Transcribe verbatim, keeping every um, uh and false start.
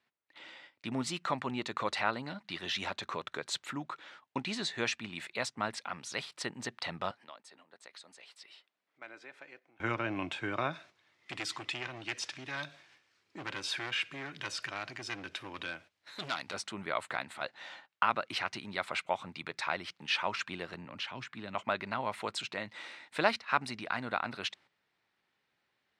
Die Musik komponierte Kurt Herrlinger, die Regie hatte Kurt Götz Pflug und dieses Hörspiel lief erstmals am sechzehnten September neunzehnhundertsechsundsechzig. Meine sehr verehrten Hörerinnen und Hörer, wir diskutieren jetzt wieder über das Hörspiel, das gerade gesendet wurde. Nein, das tun wir auf keinen Fall. Aber ich hatte Ihnen ja versprochen, die beteiligten Schauspielerinnen und Schauspieler noch mal genauer vorzustellen. Vielleicht haben Sie die ein oder andere St